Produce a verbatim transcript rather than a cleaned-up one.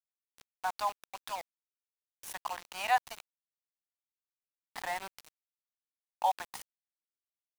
na tom putu se koordinirati, krenuti opet